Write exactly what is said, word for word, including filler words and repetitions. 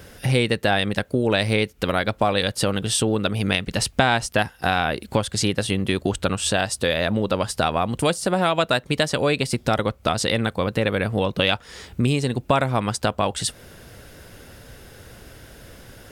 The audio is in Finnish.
heitetään ja mitä kuulee heitettävän aika paljon, että se on niin kuin se suunta, mihin meidän pitäisi päästä, ää, koska siitä syntyy kustannussäästöjä ja muuta vastaavaa. Mutta voisitko vähän avata, että mitä se oikeasti tarkoittaa, se ennakoiva terveydenhuolto ja mihin se niin kuin parhaimmassa tapauksessa